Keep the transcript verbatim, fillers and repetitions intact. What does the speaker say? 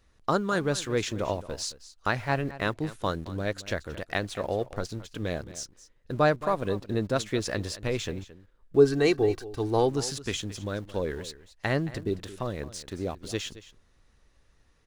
On my restoration to office, I had an ample fund in my exchequer to answer all present demands, and by a provident and industrious anticipation, was enabled to lull the suspicions of my employers and to bid defiance to the opposition.